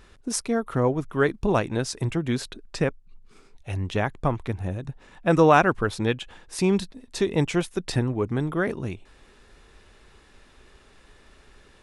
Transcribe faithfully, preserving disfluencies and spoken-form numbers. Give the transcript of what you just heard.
The Scarecrow with great politeness introduced Tip and Jack Pumpkinhead, and the latter personage seemed to interest the Tin Woodman greatly.